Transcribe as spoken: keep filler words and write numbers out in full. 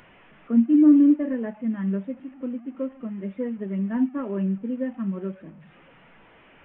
Continuamente relacionan los hechos políticos con deseos de venganza o intrigas amorosas.